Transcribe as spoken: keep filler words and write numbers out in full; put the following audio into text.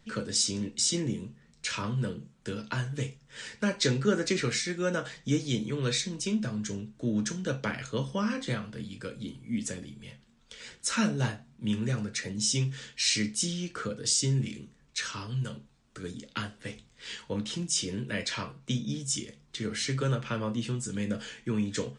可的心心灵常能得安慰。那整个的这首诗歌呢，也引用了圣经当中谷中的百合花这样的一个隐喻在里面。灿烂明亮的晨星使饥渴的心灵常能得以安慰。我们听琴来唱第一节，这首诗歌呢，盼望弟兄姊妹呢用一种